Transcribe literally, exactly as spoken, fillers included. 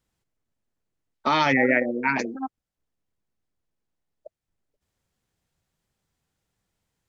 Ay, ay, ay, ay, ay.